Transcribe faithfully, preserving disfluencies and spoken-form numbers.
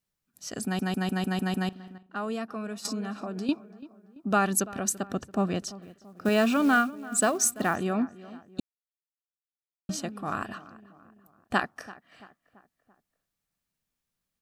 A o jaką roślinę chodzi? Bardzo prosta podpowiedź. Kojarzona z Australią i się koala. Tak.